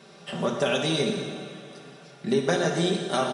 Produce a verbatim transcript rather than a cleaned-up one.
والتعديل لبلد